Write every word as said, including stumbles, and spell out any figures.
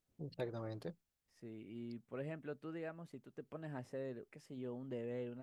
Exactamente. Sí, y por ejemplo, tú digamos, si tú te pones a hacer, qué sé yo, un deber, una